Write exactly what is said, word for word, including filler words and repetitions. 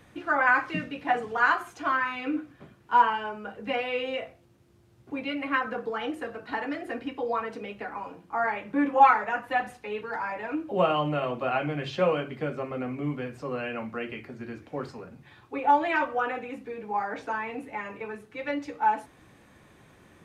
Be proactive, because last time um, they we didn't have the blanks of the pediments and people wanted to make their own. All right, boudoir, that's Zeb's favorite item. Well, no, but I'm going to show it because I'm going to move it so that I don't break it, because it is porcelain. We only have one of these boudoir signs, and it was given to us